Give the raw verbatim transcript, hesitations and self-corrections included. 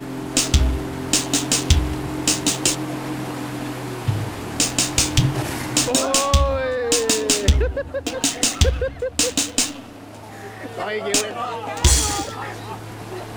Ôi. Thôi kìa.